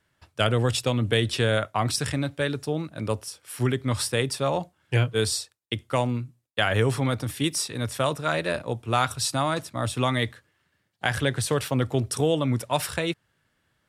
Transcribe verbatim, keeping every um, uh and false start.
Daardoor word je dan een beetje angstig in het peloton. En dat voel ik nog steeds wel. Ja. Dus ik kan ja, heel veel met een fiets in het veld rijden op lage snelheid. Maar zolang ik eigenlijk een soort van de controle moet afgeven...